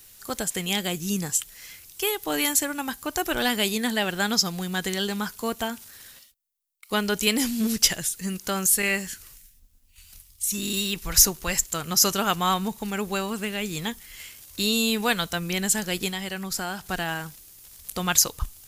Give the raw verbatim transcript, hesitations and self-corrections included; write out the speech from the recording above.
mascotas, tenía gallinas, que podían ser una mascota, pero las gallinas la verdad no son muy material de mascota cuando tienes muchas. Entonces, sí, por supuesto, nosotros amábamos comer huevos de gallina y bueno, también esas gallinas eran usadas para tomar sopa.